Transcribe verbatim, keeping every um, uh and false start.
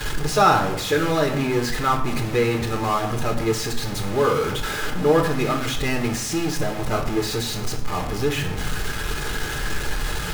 Besides, general ideas cannot be conveyed to the mind without the assistance of words, nor can the understanding seize them without the assistance of proposition.